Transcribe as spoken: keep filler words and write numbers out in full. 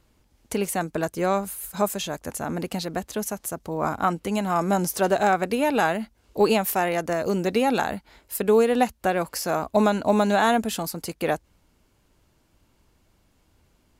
till exempel att jag har försökt att så här, men det kanske är bättre att satsa på antingen ha mönstrade överdelar och enfärgade underdelar. För då är det lättare också, om man, om man nu är en person som tycker att